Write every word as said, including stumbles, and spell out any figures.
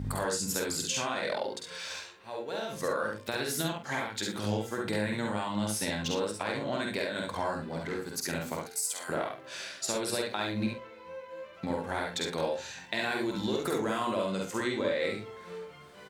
car since I was a child. However, that is not practical for getting around Los Angeles. I don't want to get in a car and wonder if it's going to fucking start up. So I was like, I need more practical. And I would look around on the freeway